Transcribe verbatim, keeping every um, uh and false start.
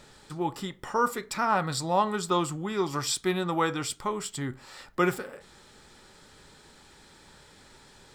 will keep perfect time as long as those wheels are spinning the way they're supposed to. But if